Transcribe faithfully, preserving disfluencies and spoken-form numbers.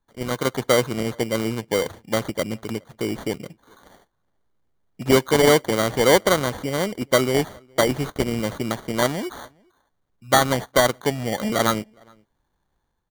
y no creo que Estados Unidos tenga el mismo poder, básicamente es lo que estoy diciendo. Yo creo que va a ser otra nación y tal vez países que ni nos imaginamos van a estar como en la, van